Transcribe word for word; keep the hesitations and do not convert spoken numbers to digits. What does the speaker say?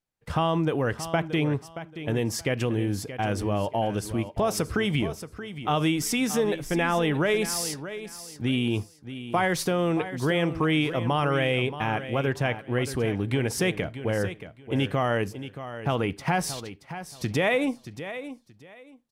come that we're expecting, that we're expecting and then schedule and news schedule as well all as this week, well, plus, a preview plus a preview of the season, of the finale, season race, finale race, the, the Firestone, Firestone Grand Prix Grand of Monterey, Monterey at WeatherTech at Raceway Laguna Seca, where, where IndyCar has held a test, held a test today. today. today.